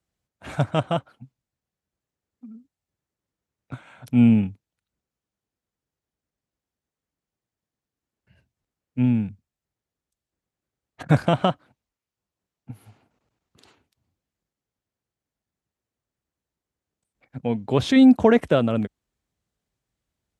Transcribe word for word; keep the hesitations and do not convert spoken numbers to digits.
うん。うん。もう御朱印コレクターにならぬ